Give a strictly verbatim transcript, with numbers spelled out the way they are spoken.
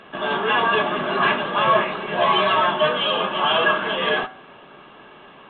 The real difference is in the power.